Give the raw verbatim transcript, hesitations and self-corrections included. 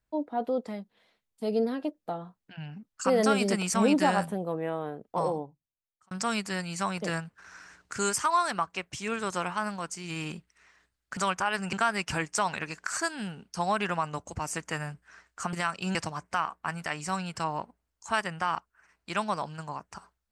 어, 봐도 되, 되긴 하겠다. 음, 근데 나는 진짜 감정이든 보험사 이성이든, 같은 거면, 어, 어어. 감정이든 이성이든 그 상황에 맞게 비율 조절을 하는 거지. 그정을 따르는 인간의 결정, 이렇게 큰 덩어리로만 놓고 봤을 때는 그냥 이게 더 맞다, 아니다, 이성이 더 커야 된다, 이런 건 없는 것 같아.